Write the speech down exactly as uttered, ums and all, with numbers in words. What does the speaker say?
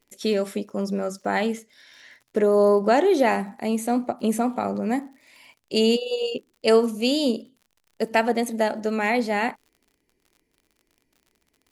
que eu fui com os meus pais pro Guarujá, aí em São, Pa- em São Paulo, né? E eu vi, eu tava dentro da- do mar já.